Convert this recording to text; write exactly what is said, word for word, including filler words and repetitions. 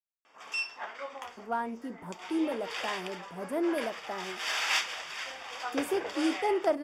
भगवान की भक्ति में लगता है, भजन में लगता है। जैसे कीर्तन कर